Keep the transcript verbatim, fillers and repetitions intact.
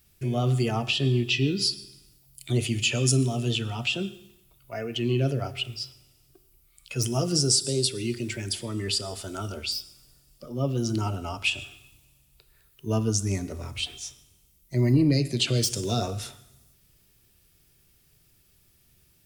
love the option you choose. And if you've chosen love as your option, why would you need other options? Because love is a space where you can transform yourself and others. But love is not an option. Love is the end of options. And when you make the choice to love,